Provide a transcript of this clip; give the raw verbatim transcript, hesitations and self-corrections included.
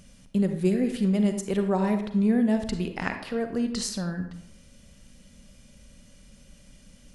In a very few minutes, it arrived near enough to be accurately discerned.